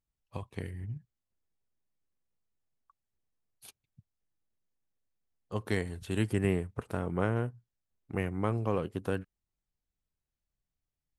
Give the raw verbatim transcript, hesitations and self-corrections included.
Oke. Oke, jadi gini, pertama memang kalau kita